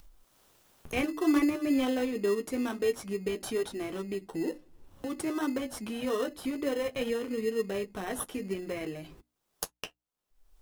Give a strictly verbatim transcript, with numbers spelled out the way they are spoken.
En kumane minyalo yudo ute ma bechgi bet yot Nairobi ku? Ute ma bechgi yot yudore e yor Ruiru Bypass kidhi mbele.